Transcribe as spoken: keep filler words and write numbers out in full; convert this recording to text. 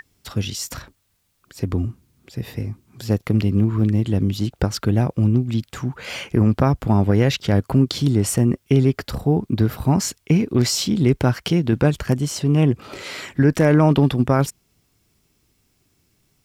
Registre. C'est bon, c'est fait. Vous êtes comme des nouveau-nés de la musique parce que là, on oublie tout et on part pour un voyage qui a conquis les scènes électro de France et aussi les parquets de bal traditionnels. Le talent dont on parle,